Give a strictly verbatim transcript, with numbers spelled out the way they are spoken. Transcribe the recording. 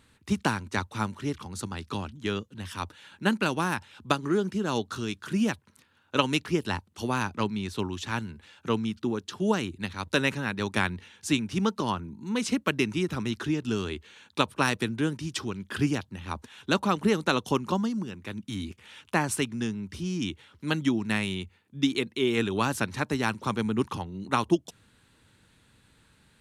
ที่ต่างจากความเครียดของสมัยก่อนเยอะนะครับนั่นแปลว่าบางเรื่องที่เราเคยเครียดเราไม่เครียดแหละเพราะว่าเรามีโซลูชันเรามีตัวช่วยนะครับแต่ในขณะเดียวกันสิ่งที่เมื่อก่อนไม่ใช่ประเด็นที่จะทำให้เครียดเลยกลับกลายเป็นเรื่องที่ชวนเครียดนะครับแล้วความเครียดของแต่ละคนก็ไม่เหมือนกันอีกแต่สิ่งหนึ่งที่มันอยู่ใน ดี เอ็น เอ หรือว่าสัญชาตญาณความเป็นมนุษย์ของเราทุก